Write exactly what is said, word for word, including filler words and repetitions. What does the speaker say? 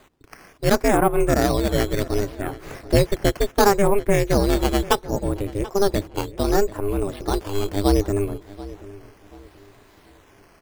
이렇게 여러분들의 오늘 얘기를 보내주세요. 데이트백 키스터라디오 홈페이지 오늘 사전 샵 오오디디 코너 게시판 또는 단문 오십 원, 장문 백 원이 드는 분